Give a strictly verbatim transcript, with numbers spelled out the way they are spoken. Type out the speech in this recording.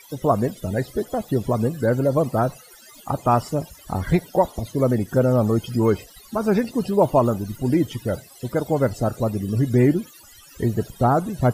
O Flamengo está na expectativa, o Flamengo deve levantar a taça, a Recopa Sul-Americana na noite de hoje. Mas a gente continua falando de política. Eu quero conversar com Adelino Ribeiro, ex-deputado, vai